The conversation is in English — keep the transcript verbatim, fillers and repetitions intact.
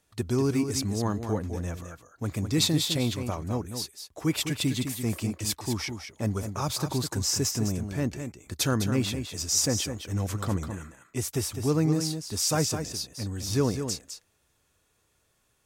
Debility is more important than ever. When conditions change without notice, quick strategic thinking is crucial. And with obstacles consistently impending, determination is essential in overcoming them. It's this willingness, decisiveness, and resilience